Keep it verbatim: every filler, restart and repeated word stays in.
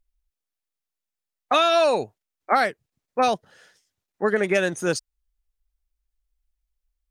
Oh! Alright. Well, we're gonna get into this